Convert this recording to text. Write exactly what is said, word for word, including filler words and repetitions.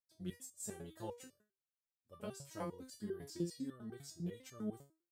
meets Sami culture. The best travel experiences here mix nature with